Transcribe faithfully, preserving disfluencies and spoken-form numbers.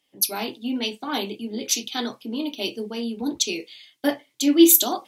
right? You may find that you literally cannot communicate the way you want to. But do we stop?